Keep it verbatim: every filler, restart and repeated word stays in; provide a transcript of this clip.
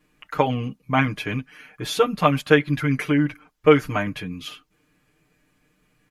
Kong Mountain is sometimes taken to include both mountains.